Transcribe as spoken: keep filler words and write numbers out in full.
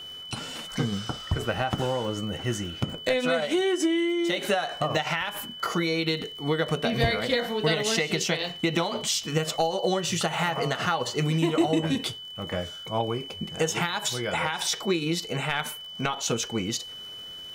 Because the half Laurel is in the hizzy. In the right. hizzy. Take that. Oh. The half created. We're gonna put that. Be in very here, right? careful with we're that. We're gonna shake it straight. Yeah, don't. Sh- that's all orange juice I have in the house, and we need it all week. Okay, all week. It's half half this. squeezed and half not so squeezed.